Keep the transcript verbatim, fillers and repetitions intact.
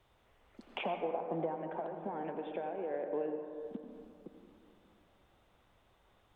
travelled up and down the coastline of Australia. It was